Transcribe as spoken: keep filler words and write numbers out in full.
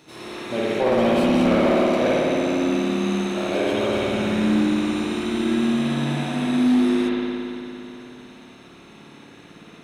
Maybe four minutes to start off, okay?